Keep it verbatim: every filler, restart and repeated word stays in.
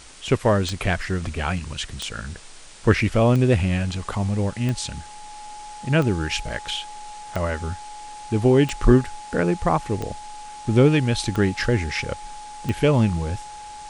so far as the capture of the galleon was concerned, for she fell into the hands of Commodore Anson. In other respects, however, the voyage proved fairly profitable, for though they missed the great treasure ship, they fell in with,